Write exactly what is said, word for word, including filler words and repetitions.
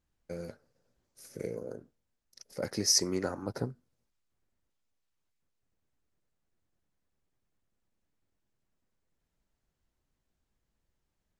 في في أكل السمين عامة.